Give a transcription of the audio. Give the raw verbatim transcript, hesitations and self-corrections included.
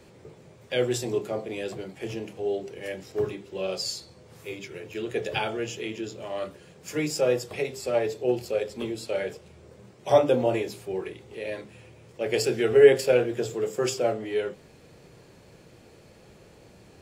every single company has been pigeonholed in forty plus age range. You look at the average ages on free sites, paid sites, old sites, new sites, on the money is forty. And like I said, we are very excited because for the first time we are